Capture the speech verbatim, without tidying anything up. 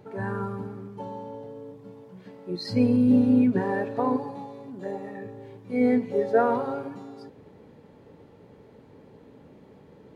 gown. You seem at home there in his arms.